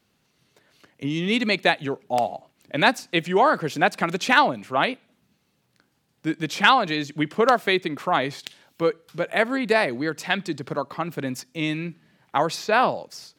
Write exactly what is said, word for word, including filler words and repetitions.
And you need to make that your all. And that's, if you are a Christian, that's kind of the challenge, right? The, the challenge is we put our faith in Christ, but, but every day we are tempted to put our confidence in ourselves.